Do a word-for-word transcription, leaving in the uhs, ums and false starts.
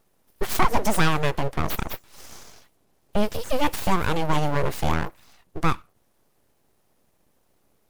Start the desire mapping process. You, you can get to feel any way you want to feel, but